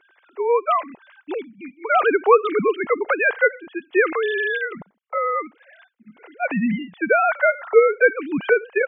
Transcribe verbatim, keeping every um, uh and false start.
Что там? Рано или поздно мы должны как бы понять, как эта система и... Объединить сюда, как это лучше всех.